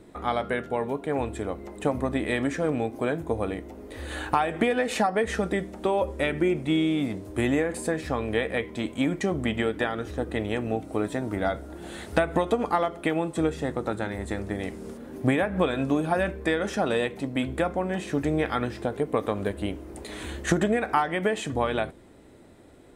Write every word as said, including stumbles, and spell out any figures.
আলাপের পর্ব কেমন ছিল, সম্প্রতি এ বিষয়ে মুখ খুলেন কোহলি। আইপিএল এর সাবেক সতীর্থ এবি ডি ভিলিয়ার্সের সঙ্গে একটি ইউটিউব ভিডিওতে আনুশকাকে নিয়ে মুখ খুলেছেন বিরাট। তার প্রথম আলাপ কেমন ছিল সে কথা জানিয়েছেন তিনি। বিরাট বলেন, দুই হাজার তেরো সালে একটি বিজ্ঞাপনের শুটিংয়ে আনুশকাকে প্রথম দেখি। শুটিংয়ের আগে বেশ ভয় লাগতো,